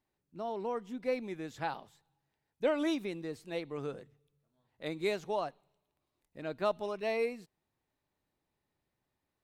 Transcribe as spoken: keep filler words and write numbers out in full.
No, Lord, you gave me this house. They're leaving this neighborhood. And guess what? In a couple of days,